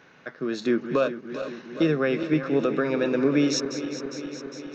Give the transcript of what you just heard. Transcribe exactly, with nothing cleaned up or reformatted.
who is Duke, but either way, it could be cool to bring him in the movies.